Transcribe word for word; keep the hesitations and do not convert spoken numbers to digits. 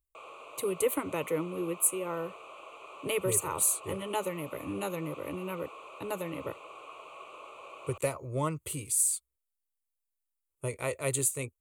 to a different bedroom, we would see our neighbor's Neighbors, house yeah. and another neighbor and another neighbor and another another neighbor. But that one piece, like I, I just think